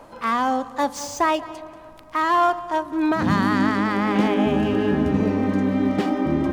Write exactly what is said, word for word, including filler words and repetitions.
Out of sight, out of mind.